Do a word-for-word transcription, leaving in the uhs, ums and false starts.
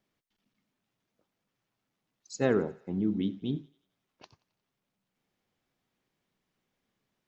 Sara can you read me?